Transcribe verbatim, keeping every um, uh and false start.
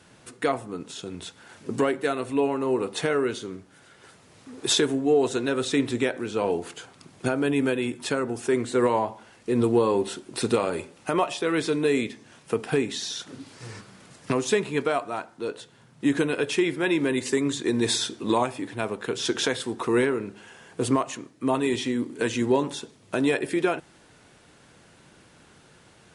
of governments and the breakdown of law and order, terrorism, civil wars that never seem to get resolved. How many, many terrible things there are in the world today. How much there is a need for peace. And I was thinking about that, that you can achieve many, many things in this life. You can have a successful career and as much money as you as you want, and yet if you don't